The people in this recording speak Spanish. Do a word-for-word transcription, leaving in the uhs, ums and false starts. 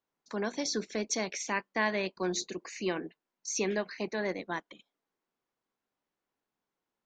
No se conoce su fecha exacta de construcción, siendo objeto de debate.